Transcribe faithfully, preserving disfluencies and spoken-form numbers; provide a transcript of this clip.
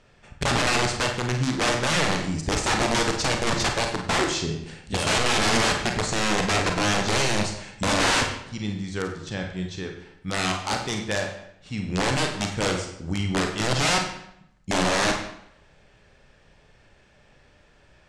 But you got respect from the Heat right now in the East. They said they won the championship off of bullshit. You know, I know people saying about LeBron James, you know, he didn't deserve the championship. Now, I think that he won it because we were injured, you know.